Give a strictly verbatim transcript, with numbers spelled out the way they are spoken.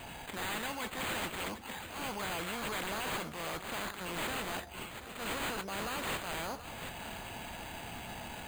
Now, I know what you're thinking. Oh, well, you've read lots of books. How can you say that? Because this is my lifestyle.